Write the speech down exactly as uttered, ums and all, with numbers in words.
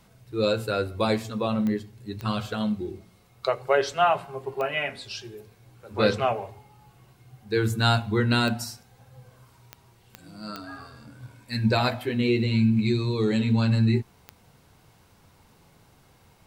to us as Vaishnavanam Yathashambhu. Как Вайшнав мы поклоняемся Шиве, как Вайшнаву. There's not, we're not uh, indoctrinating you or anyone in the